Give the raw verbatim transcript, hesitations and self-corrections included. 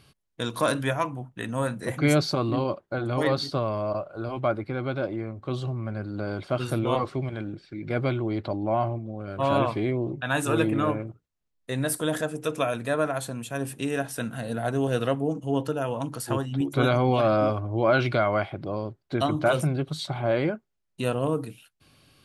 القائد بيعاقبه لان هو اوكي احنا يا اسطى، اللي هو اللي هو يا موبايل. اسطى اللي هو بعد كده بدأ ينقذهم من ال- الفخ اللي هو بالظبط. فيه من ال... في الجبل، ويطلعهم ومش عارف اه، ايه و... انا عايز اقول لك ان هو و... الناس كلها خافت تطلع الجبل عشان مش عارف ايه، لحسن العدو هيضربهم. هو طلع وانقذ حوالي مية وطلع واحد هو لوحده. هو اشجع واحد. اه، كنت عارف انقذ. ان دي قصة حقيقية. يا راجل.